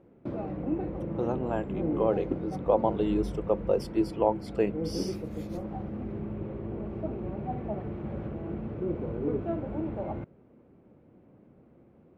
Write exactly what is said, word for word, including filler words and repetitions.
Present-land encoding is commonly used to compress these long streams.